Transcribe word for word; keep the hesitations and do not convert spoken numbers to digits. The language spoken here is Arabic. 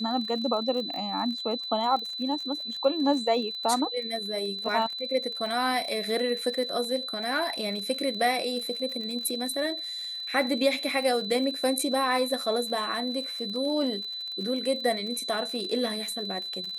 إن أنا بجد باقدر آآ عندي شوية قناعة، بس في ناس مثلًا مش كل الناس زيِّك مش فاهمة؟ كل الناس زيِّك، ف وعارفة فكرة القناعة آآ غير فكرة قصدي القناعة، يعني فكرة بقى إيه، فكرة إن أنتِ مثلًا حد بيحكي حاجة قدّامِك، فأنتِ بقى عايزة خلاص بقى عندِك فضول، فضول جدًا إن أنتِ تعرفي إيه اللي هيحصل بعد كده.